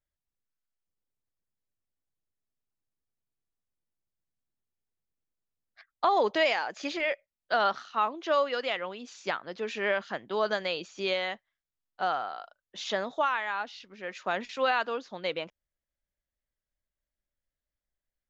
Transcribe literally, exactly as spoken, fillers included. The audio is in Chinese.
哦，对呀，其实呃，杭州有点容易想的就是很多的那些呃神话呀，是不是传说呀，都是从那边